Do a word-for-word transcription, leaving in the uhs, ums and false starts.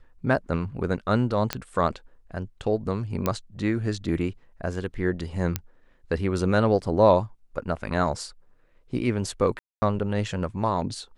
met them with an undaunted front, and told them he must do his duty as it appeared to him, that he was amenable to law, but nothing else. He even spoke in condemnation of mobs,